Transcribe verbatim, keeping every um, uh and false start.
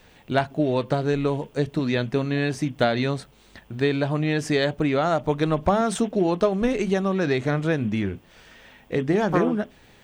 las cuotas de los estudiantes universitarios de las universidades privadas, porque no pagan su cuota un mes y ya no le dejan rendir. Eh, debe haber una,